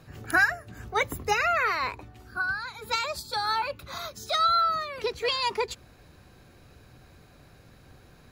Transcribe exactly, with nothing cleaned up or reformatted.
Huh? What's that? Huh? Is that a shark? Shark! Katrina, Katrina.